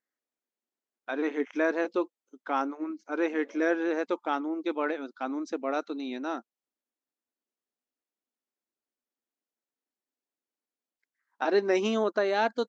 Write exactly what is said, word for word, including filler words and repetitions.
अरे हिटलर है तो कानून, अरे हिटलर है तो कानून के बड़े, कानून से बड़ा तो नहीं है ना। अरे नहीं होता यार, तो